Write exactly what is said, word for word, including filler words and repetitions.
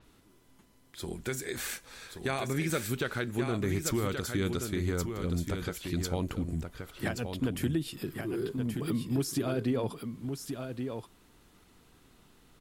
So, das, äh, so, ja, das aber wie gesagt, es wird ja kein Wundern, ja, der hier zuhört, dass wir, dass wir hier ähm, da kräftig ins Horn tuten. Ja, na, natürlich, ja, natürlich muss die A R D auch, muss die A R D auch